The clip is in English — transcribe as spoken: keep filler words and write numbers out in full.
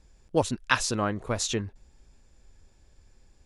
What an asinine question.